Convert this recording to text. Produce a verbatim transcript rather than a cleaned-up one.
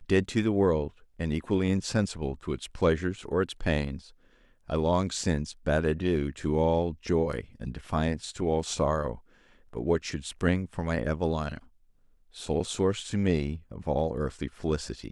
Dead to the world, and equally insensible to its pleasures or its pains, I long since bade adieu to all joy and defiance to all sorrow, but what should spring from my Evelina, sole source to me of all earthly felicity.